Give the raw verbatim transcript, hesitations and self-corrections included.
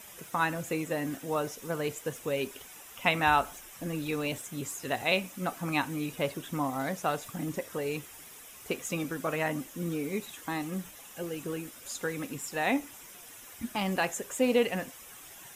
the final season was released this week. Came out in the U S yesterday. Not coming out in the U K till tomorrow. So I was frantically texting everybody I knew to try and illegally stream it yesterday. And I succeeded, and it's